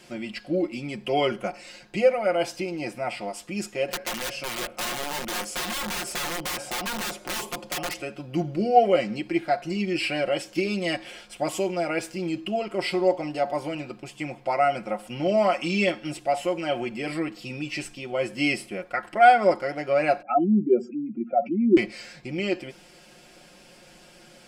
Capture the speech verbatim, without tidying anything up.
новичку и не только. Первое растение из нашего списка это, конечно же, анубис. Анубис, анубис, анубис, просто потому что это дубовое, неприхотливейшее растение, способное расти не только в широком диапазоне допустимых параметров, но и способное выдерживать химические воздействия. Как правило, когда говорят анубис и неприхотливый, имеют в виду